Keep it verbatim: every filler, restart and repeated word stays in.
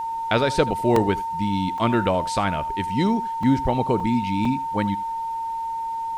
as I said before with the underdog sign up, if you use promo code B D G when you